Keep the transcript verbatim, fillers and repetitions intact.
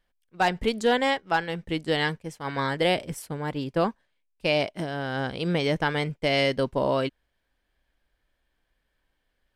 Va in prigione, vanno in prigione anche sua madre e suo marito, che eh, immediatamente dopo il